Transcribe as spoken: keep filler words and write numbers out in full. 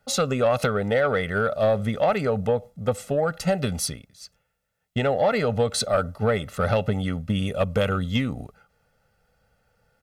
Also the author and narrator of the audiobook, The Four Tendencies. You know, audiobooks are great for helping you be a better you.